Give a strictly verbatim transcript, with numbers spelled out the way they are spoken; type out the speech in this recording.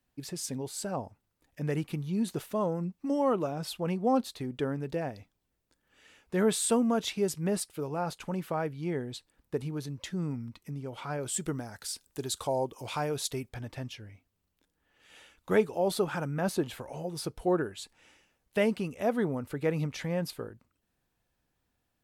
leaves his single cell, and that he can use the phone more or less when he wants to during the day. There is so much he has missed for the last twenty-five years that he was entombed in the Ohio Supermax that is called Ohio State Penitentiary. Greg also had a message for all the supporters, thanking everyone for getting him transferred.